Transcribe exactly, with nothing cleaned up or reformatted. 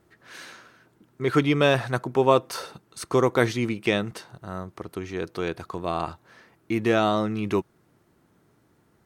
My chodíme nakupovat skoro každý víkend, protože to je taková ideální doba.